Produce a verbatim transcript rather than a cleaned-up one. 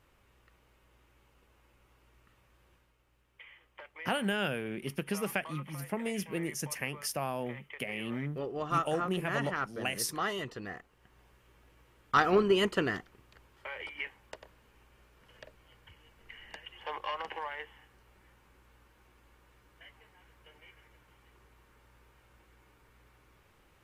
I don't know. It's because the fact you, the problem is when it's a tank style game, well, well, how, you only how can have that a lot happen? less. It's my internet. I own the internet. Uh, yeah. Some unauthorized.